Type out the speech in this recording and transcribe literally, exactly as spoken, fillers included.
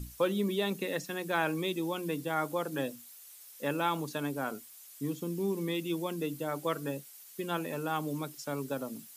hol yimɓe yanke e Sénégal meeɗi wonde jaagorɗe e laamu Sénégal. Youssou Ndour meeɗi wonde jaagorɗe final e laamu Macky Sall gadano.